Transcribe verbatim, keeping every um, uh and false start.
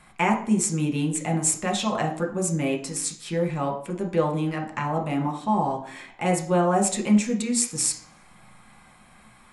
At these meetings, and a special effort was made to secure help for the building of Alabama Hall, as well as to introduce the